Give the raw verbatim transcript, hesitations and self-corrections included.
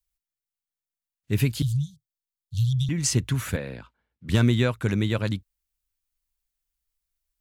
Effectivement, la libellule sait tout faire, bien meilleur que le meilleur hélicoptère.